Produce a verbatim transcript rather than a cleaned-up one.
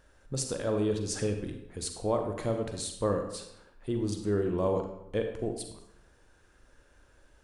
Mister Elliot is happy, has quite recovered his spirits. He was very low at, at Portsmouth.